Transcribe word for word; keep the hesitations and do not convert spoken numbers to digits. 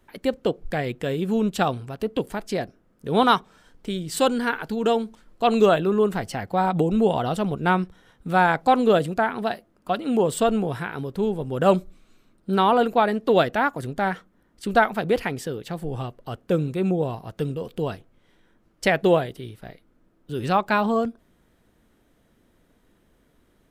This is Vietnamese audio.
hãy tiếp tục cày cấy vun trồng và tiếp tục phát triển, đúng không nào? Thì xuân hạ thu đông, con người luôn luôn phải trải qua bốn mùa ở đó trong một năm. Và con người chúng ta cũng vậy, có những mùa xuân, mùa hạ, mùa thu và mùa đông. Nó liên quan đến tuổi tác của chúng ta. Chúng ta cũng phải biết hành xử cho phù hợp ở từng cái mùa, ở từng độ tuổi. Trẻ tuổi thì phải rủi ro cao hơn.